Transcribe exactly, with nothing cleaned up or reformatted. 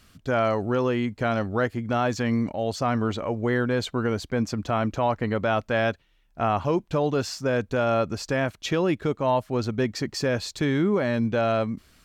uh, really kind of recognizing Alzheimer's awareness. We're going to spend some time talking about that. Uh, Hope told us that uh, the staff chili cook-off was a big success too, and um,